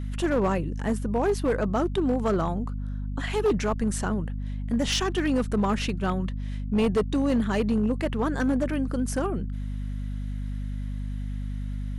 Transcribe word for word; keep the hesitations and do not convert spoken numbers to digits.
After a while, as the boys were about to move along, a heavy dropping sound and the shuddering of the marshy ground made the two in hiding look at one another in concern.